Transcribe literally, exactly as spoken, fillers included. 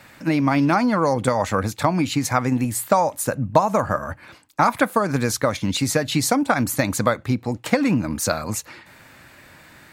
My nine-year-old daughter has told me she's having these thoughts that bother her. After further discussion, she said she sometimes thinks about people killing themselves.